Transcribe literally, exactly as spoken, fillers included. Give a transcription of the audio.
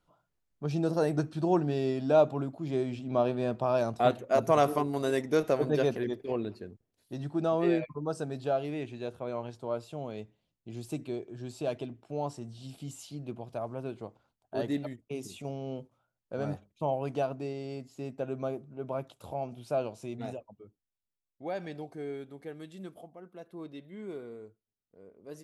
Moi, j'ai une autre anecdote plus drôle, mais là, pour le coup, j'ai, il m'est arrivé un pareil, un truc. Att- Attends la fin de mon anecdote avant de dire T'inquiète, qu'elle est plus t'inquiète. drôle, la tienne. Et du coup, non, Mais, oui, euh, moi, ça m'est déjà arrivé. J'ai déjà travaillé en restauration et, et je sais que je sais à quel point c'est difficile de porter un plateau, tu vois. au Avec la début. pression, euh, même Ouais. sans regarder, tu sais, t'as le, ma- le bras qui tremble, tout ça, genre, c'est bizarre Ouais. un peu. Ouais, mais donc, euh, donc elle me dit ne prends pas le plateau au début. euh, euh, vas-y,